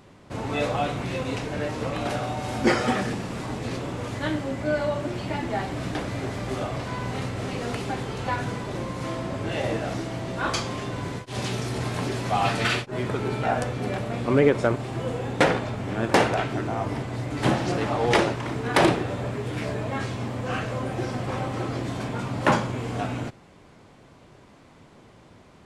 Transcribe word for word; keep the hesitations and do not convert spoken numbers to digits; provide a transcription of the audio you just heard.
Where are you in this recipe now? Kan buka awak pergi kandan. Pula. Kita pergi pastikan. Yeah. Huh? You put this back. I'm gonna get some. I put that for now. Stay cold.